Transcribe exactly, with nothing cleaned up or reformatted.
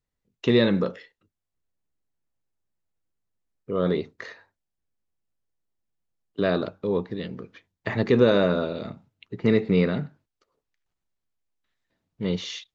كيليان امبابي. شو عليك؟ لا لا، هو كيليان امبابي. احنا كده اتنين اتنين، ها؟ ماشي.